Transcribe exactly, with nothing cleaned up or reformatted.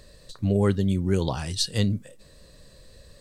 more than you realize. And